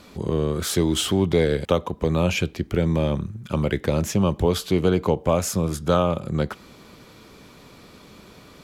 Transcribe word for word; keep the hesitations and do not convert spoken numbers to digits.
se usude tako ponašati prema Amerikancima, postoji velika opasnost da na